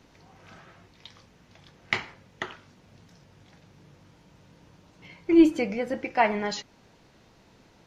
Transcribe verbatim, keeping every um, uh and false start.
Листья для запекания наших